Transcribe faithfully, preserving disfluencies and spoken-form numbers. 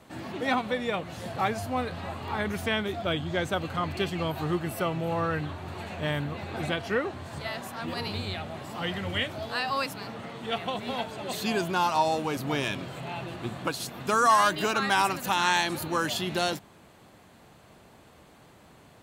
Me on video. I just want. I understand that like you guys have a competition going for who can sell more, and and is that true? Yes, I'm winning. Are you gonna win? I always win. Yo. She does not always win, but there are a good amount of times where she does.